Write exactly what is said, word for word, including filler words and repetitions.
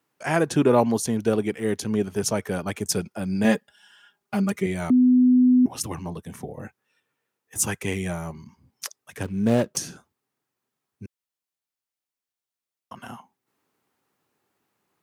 attitude that almost seems delegate air to me, that there's like a like it's a, a net and like a um, what's the word I'm looking for? It's like a um like a net. Oh no.